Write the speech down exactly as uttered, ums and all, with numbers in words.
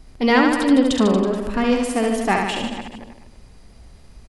announced in a tone of pious satisfaction.